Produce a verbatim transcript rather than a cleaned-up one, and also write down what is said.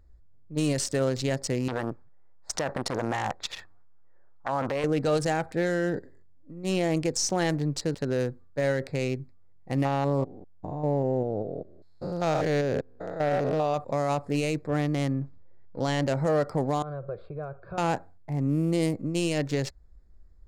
Nia still is yet to even step into the match. Autumn Bailey goes after Nia and gets slammed into the barricade. And now, oh, uh, off, or off the apron and land a hurricanrana, but she got caught. And Nia just